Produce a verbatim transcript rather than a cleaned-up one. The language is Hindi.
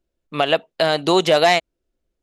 मतलब अ, दो जगह है,